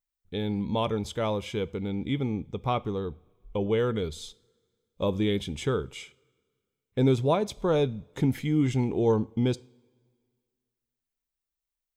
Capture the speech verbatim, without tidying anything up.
in modern scholarship and in even the popular awareness of the ancient church. And there's widespread confusion or mis-